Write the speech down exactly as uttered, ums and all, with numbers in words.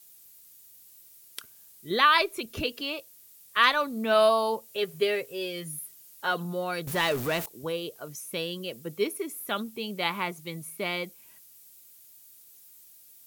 Lie to kick it. I don't know if there is a more direct way of saying it, but this is something that has been said